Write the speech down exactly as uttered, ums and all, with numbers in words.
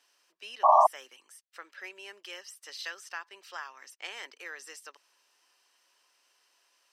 Beatable savings, from premium gifts to show-stopping flowers and irresistible...